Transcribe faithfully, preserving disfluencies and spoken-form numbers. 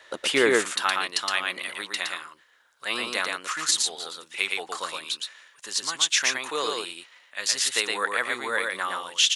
appeared from time to time in every town, laying down the principles of the papal claims with as much tranquility as if they were everywhere acknowledged